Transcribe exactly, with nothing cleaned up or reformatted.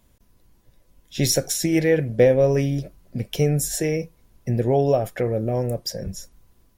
She succeeded Beverlee McKinsey in the role after a long absence.